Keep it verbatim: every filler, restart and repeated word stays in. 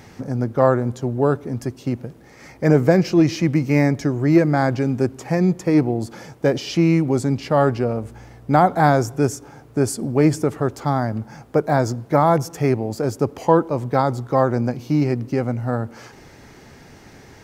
in the garden to work and to keep it. And eventually she began to reimagine the ten tables that she was in charge of, not as this, this waste of her time, but as God's tables, as the part of God's garden that He had given her.